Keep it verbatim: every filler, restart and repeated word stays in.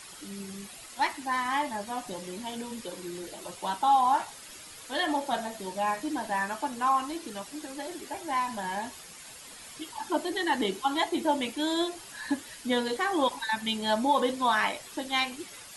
rách ra ấy là do kiểu mình hay nuôi kiểu mình nó quá to ấy. Với là một phần là kiểu gà khi mà gà nó còn non ấy thì nó cũng sẽ dễ bị rách ra mà. Thôi tất nhiên là để con nhất thì thôi mình cứ nhờ người khác luộc mà mình mua ở bên ngoài cho nhanh.